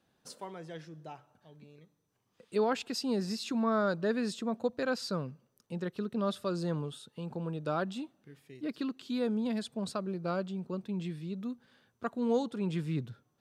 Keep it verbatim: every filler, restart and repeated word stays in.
as formas de ajudar alguém, né? Eu acho que assim, existe uma, deve existir uma cooperação entre aquilo que nós fazemos em comunidade Perfeito. E aquilo que é minha responsabilidade enquanto indivíduo para com outro indivíduo.